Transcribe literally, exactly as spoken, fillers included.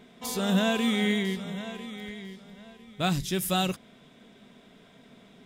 سحری بهچه فرق